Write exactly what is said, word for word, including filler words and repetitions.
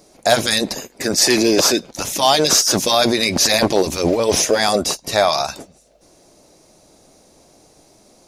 Avent considers it the finest surviving example of a Welsh round tower.